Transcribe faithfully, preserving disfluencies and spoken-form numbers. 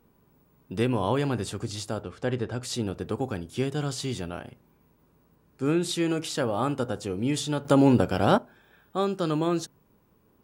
でも青山で食事した後二人でタクシーに乗ってどこかに消えたらしいじゃない。文集の記者はあんたたちを見失ったもんだから、あんたのマンション